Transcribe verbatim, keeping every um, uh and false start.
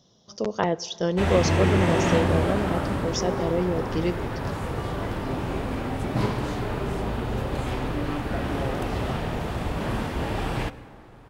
و قدردانی بازخورد موثری دادن و حتی فرصت برای یادگیری بود.